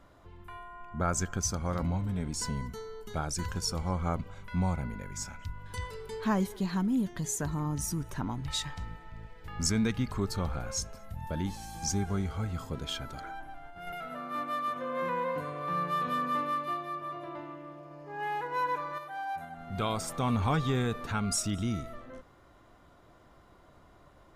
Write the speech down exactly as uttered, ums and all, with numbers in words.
بعضی قصه ها را ما می نویسیم، بعضی قصه ها هم ما را می نویسن. حیف که همه قصه ها زود تمام میشن. زندگی کوتاه است ولی زیبایی های خودش داره. داستان های تمثیلی.